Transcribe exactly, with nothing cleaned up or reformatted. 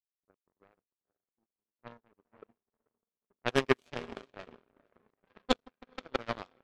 I think it's changed.